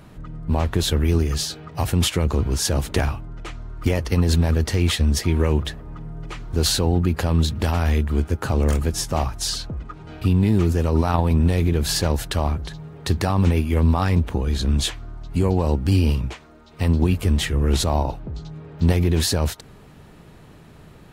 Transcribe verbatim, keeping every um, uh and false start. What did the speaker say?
Marcus Aurelius often struggled with self-doubt. Yet in his meditations he wrote, "The soul becomes dyed with the color of its thoughts." He knew that allowing negative self-talk to dominate your mind poisons your well-being and weakens your resolve. Negative self